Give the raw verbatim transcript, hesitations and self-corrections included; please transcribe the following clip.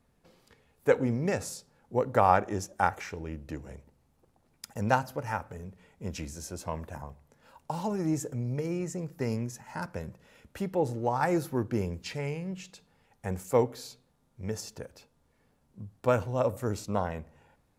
that we miss what God is actually doing. And that's what happened in Jesus' hometown. All of these amazing things happened. People's lives were being changed, and folks missed it. But I love verse nine.